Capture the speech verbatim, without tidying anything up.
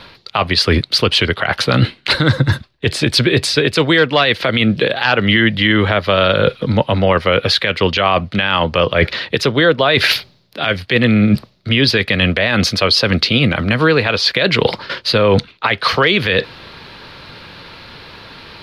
obviously slips through the cracks then. It's it's it's it's a weird life. I mean, Adam, you you have a, a more of a, a scheduled job now, but like it's a weird life. I've been in music and in bands since I was seventeen. I've never really had a schedule, so I crave it.